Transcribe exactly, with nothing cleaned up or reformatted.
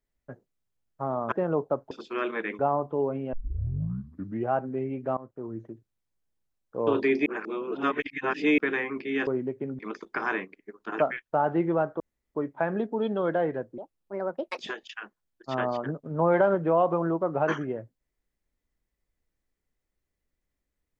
हाँ आते हैं लोग सबको, ससुराल में रहेंगे। गाँव तो वही है, बिहार में ही गाँव से हुई थी। तो, तो दीदी रांची पे रहेंगी या कोई, लेकिन मतलब कहाँ रहेंगी? शादी के बाद तो कोई फैमिली पूरी नोएडा ही रहती है उन लोगों की। अच्छा अच्छा, अच्छा, अच्छा। नोएडा में जॉब है, उन लोगों का घर भी है।